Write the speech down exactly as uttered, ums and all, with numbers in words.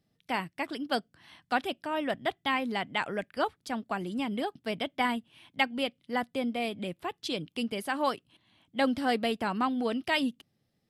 cả các lĩnh vực, có thể coi luật đất đai là đạo luật gốc trong quản lý nhà nước về đất đai, đặc biệt là tiền đề để phát triển kinh tế xã hội, đồng thời bày tỏ mong muốn các ý